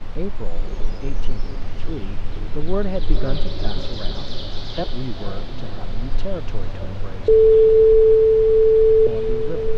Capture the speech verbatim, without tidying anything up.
April eighteen fifty-three, the word had begun to pass around that we were to have new territory to embrace.